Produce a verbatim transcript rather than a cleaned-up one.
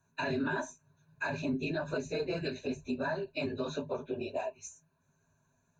Además, Argentina fue sede del festival en dos oportunidades.